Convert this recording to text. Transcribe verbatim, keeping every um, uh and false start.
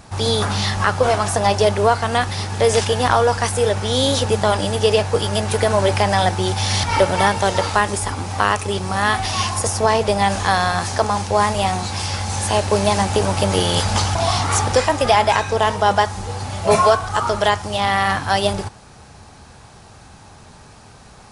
Tapi aku memang sengaja dua karena rezekinya Allah kasih lebih di tahun ini, jadi aku ingin juga memberikan yang lebih. Mudah-mudahan tahun depan bisa empat, lima sesuai dengan uh, kemampuan yang saya punya nanti. Mungkin di sebetulnya kan tidak ada aturan babat bobot atau beratnya uh, yang di